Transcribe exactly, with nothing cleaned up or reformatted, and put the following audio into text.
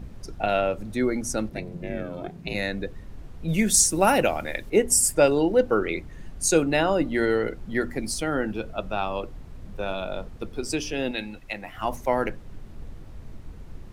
of doing something new, and you slide on it. It's slippery. So now you're you're concerned about the the position and and how far to